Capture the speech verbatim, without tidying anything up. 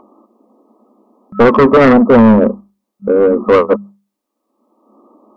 Creo que últimamente eh, pues,